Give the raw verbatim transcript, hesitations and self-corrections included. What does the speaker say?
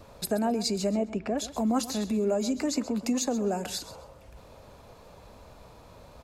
d'anàlisi genètiques o mostres biològiques i cultius cel·lulars.